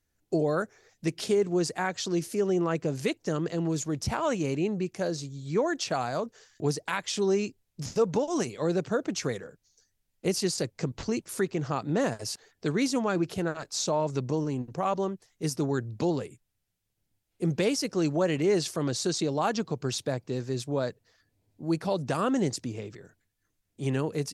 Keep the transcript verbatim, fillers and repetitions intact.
Or the kid was actually feeling like a victim and was retaliating because your child was actually the bully or the perpetrator. It's just a complete freaking hot mess. The reason why we cannot solve the bullying problem is the word bully. And basically what it is from a sociological perspective is what we call dominance behavior. You know, it's